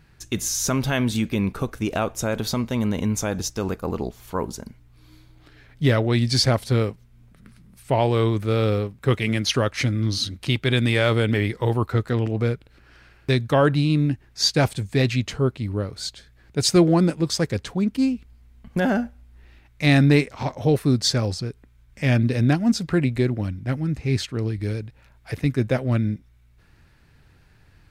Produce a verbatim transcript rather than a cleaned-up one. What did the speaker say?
It's sometimes you can cook the outside of something and the inside is still like a little frozen. Yeah, well, you just have to follow the cooking instructions and keep it in the oven, maybe overcook it a little bit. The Gardein stuffed veggie turkey roast. That's the one that looks like a Twinkie. Uh-huh. And they Whole Foods sells it. And and that one's a pretty good one. That one tastes really good. I think that that one,